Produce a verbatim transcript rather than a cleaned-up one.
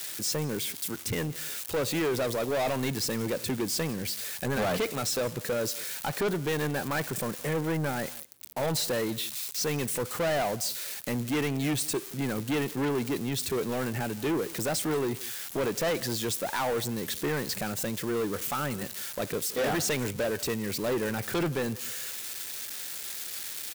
singers for ten plus years. I was like, well, I don't need to sing. We've got two good singers. And then right. I kicked myself because I could have been in that microphone every night on stage singing for crowds and getting used to, you know, getting really getting used to it and learning how to do it, because that's really what it takes, is just the hours and the experience kind of thing to really refine it. Like yeah. every singer's better ten years later, and I could have been